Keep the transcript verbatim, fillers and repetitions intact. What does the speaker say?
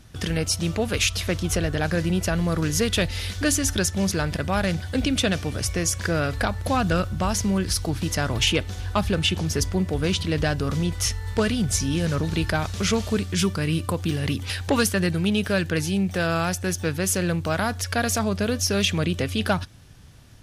Trâneți din povești, fetițele de la grădinița numărul zece găsesc răspuns la întrebare, în timp ce ne povestesc cap-coadă, basmul Scufița Roșie. Aflăm și cum se spun poveștile de adormit părinții în rubrica Jocuri, jucării, copilării. Povestea de duminică îl prezintă astăzi pe Vesel Împărat, care s-a hotărât să își mărite fiica